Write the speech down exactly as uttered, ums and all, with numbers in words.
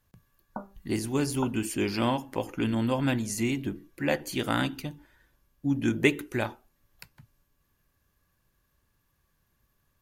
Les oiseaux de ce genre portent le nom normalisé de platyrhynque ou de bec-plat.